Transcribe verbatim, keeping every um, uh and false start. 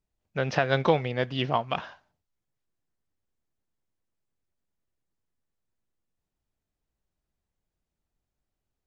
能产生共鸣的地方吧。